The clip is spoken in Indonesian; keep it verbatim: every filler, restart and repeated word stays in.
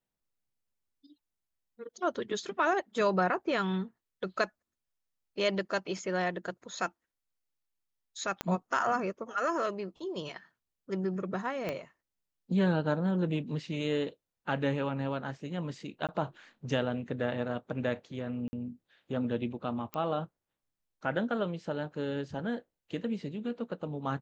Menurut lo tuh justru malah Jawa Barat yang dekat, ya dekat istilahnya dekat pusat pusat kota lah gitu, malah lebih ini ya, lebih berbahaya ya. Iya, karena lebih mesti ada hewan-hewan aslinya, mesti apa jalan ke daerah pendakian yang udah dibuka Mapala. Kadang kalau misalnya ke sana kita bisa juga tuh ketemu macan.